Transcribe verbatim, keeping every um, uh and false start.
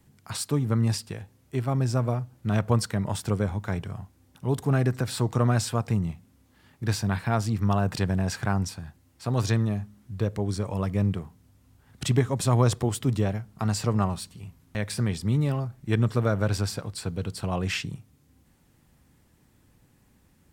a stojí ve městě Iwamizawa na japonském ostrově Hokkaido. Loutku najdete v soukromé svatyni, kde se nachází v malé dřevěné schránce. Samozřejmě jde pouze o legendu. Příběh obsahuje spoustu děr a nesrovnalostí. Jak jsem již zmínil, jednotlivé verze se od sebe docela liší.